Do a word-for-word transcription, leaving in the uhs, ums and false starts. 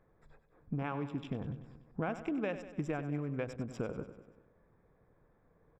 Now is your chance. Rask Invest is our new investment service.